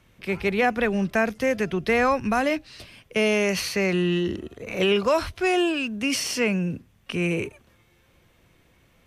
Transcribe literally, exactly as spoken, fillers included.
que quería preguntarte, te tuteo, ¿vale? Es el, el gospel, dicen que